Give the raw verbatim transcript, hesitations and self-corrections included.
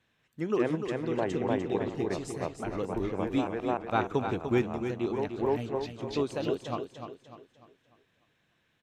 Những nội dung chúng tôi đã chuẩn bị để có thể chia sẻ bàn luận với quý vị và không thể quên những giai điệu nhạc hay chúng tôi sẽ lựa chọn